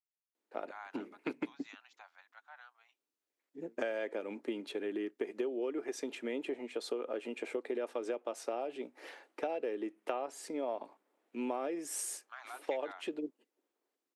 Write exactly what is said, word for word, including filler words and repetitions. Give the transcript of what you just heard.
Cara. Caramba, catorze anos, tá velho pra caramba, hein? É, cara, um pincher. Ele perdeu o olho recentemente, a gente, achou, a gente achou que ele ia fazer a passagem. Cara, ele tá assim, ó, mais, mais forte do que...